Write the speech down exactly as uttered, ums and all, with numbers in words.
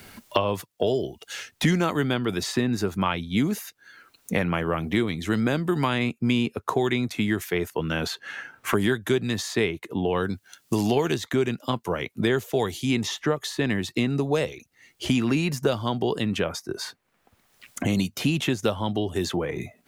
of old. Do not remember the sins of my youth and my wrongdoings. Remember my me according to your faithfulness, for your goodness' sake, Lord. The Lord is good and upright. Therefore, he instructs sinners in the way. He leads the humble in justice, and he teaches the humble his way.